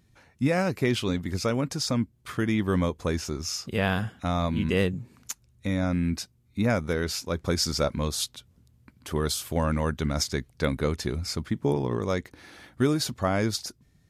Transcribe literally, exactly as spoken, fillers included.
Yeah, occasionally, because I went to some pretty remote places. Yeah, um, you did. And yeah, there's like places that most tourists, foreign or domestic, don't go to. So people were like really surprised